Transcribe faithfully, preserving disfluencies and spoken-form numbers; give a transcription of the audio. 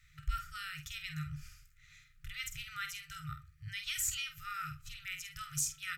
Пахло Кевином. Привет фильму «Один дома». Но если в фильме «Один дома» семья